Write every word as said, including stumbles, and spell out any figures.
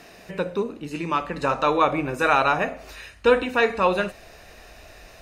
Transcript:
तक तो easily market जाता हुआ अभी नजर आ रहा है। Thirty five thousand